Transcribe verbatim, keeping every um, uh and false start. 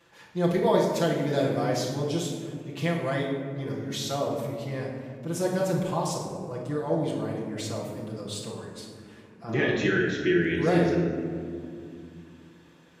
You know, people always try to give you that advice. Well, just, you can't write, you know, yourself. You can't. But it's like, that's impossible. Like, you're always writing yourself into those stories. Um, yeah, it's your experiences. Right. And